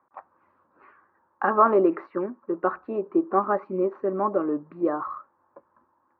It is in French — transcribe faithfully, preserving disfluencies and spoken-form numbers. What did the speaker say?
Avant l'élection, le parti était enraciné seulement dans le bihar.